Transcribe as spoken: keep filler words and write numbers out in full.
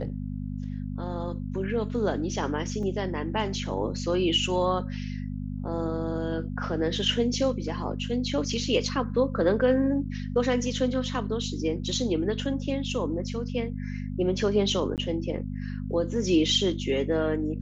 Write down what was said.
呃，不热不冷，你想嘛，悉尼在南半球，所以说，呃，可能是春秋比较好。春秋其实也差不多，可能跟洛杉矶春秋差不多时间，只是你们的春天是我们的秋天，你们秋天是我们春天。我自己是觉得你